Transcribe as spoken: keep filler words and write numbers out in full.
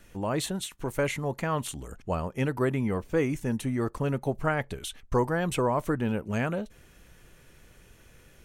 licensed professional counselor while integrating your faith into your clinical practice. Programs are offered in Atlanta,